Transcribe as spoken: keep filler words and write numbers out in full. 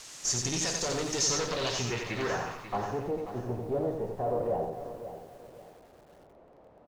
Se utiliza actualmente solo para las investiduras al jefe y funciones de Estado Real.